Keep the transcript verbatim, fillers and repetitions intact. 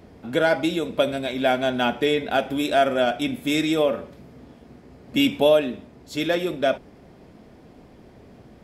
Grabe yung pangangailangan natin at we are uh, inferior people. Sila yung dapat